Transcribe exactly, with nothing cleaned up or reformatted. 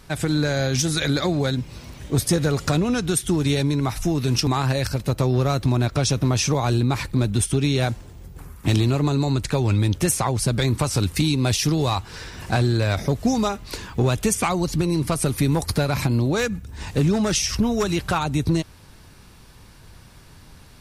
في الجزء الأول أستاذ القانون الدستوري أمين محفوظ، نشوف معها آخر تطورات مناقشة مشروع المحكمة الدستورية اللي نورمالمون متكون من تسعة وسبعين فصل في مشروع الحكومة وتسعة وثمانين فصل في مقترح النواب. اليوم شنو اللي قاعد يتناقش